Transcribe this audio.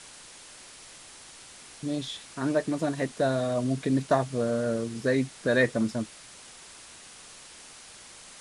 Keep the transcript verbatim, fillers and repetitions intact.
ماشي، عندك مثلا حتة ممكن نفتح ب- زي ثلاثة مثلا.